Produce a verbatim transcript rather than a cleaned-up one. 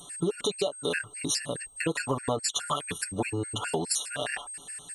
Look together, he said. Look for a month's time if wind holds fair.